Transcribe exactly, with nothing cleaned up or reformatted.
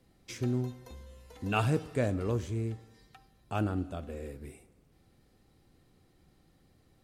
Višnu na hebkém loži Anantadévy.